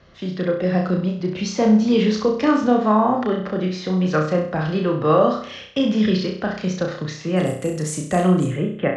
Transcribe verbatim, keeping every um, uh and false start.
Fils de l'Opéra Comique depuis samedi et jusqu'au quinze novembre, une production mise en scène par Lilo Bord et dirigée par Christophe Rousset à la tête de ses talents lyriques.